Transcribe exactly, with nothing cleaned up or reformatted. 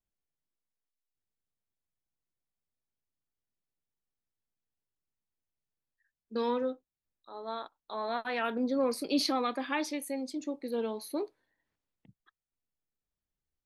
Doğru. Allah Allah yardımcın olsun. İnşallah da her şey senin için çok güzel olsun.